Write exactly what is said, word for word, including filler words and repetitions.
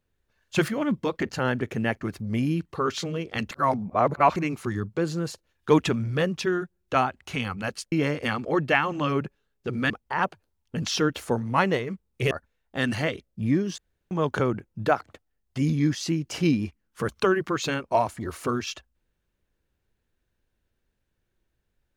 So if you want to book a time to connect with me personally and talk about marketing for your business, go to mentor dot cam. That's C A M, or download the Mentor app and search for my name. And hey, use promo code DUCT, D U C T, for thirty percent off your first